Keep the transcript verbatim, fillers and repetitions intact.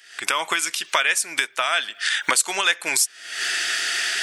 Então é uma coisa que parece um detalhe, mas como ela é constante...